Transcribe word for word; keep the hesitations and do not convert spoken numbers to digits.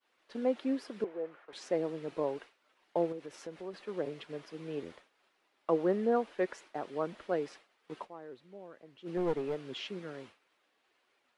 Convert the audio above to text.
To make use of the wind for sailing a boat, only the simplest arrangements are needed. A windmill fixed at one place requires more ingenuity and machinery.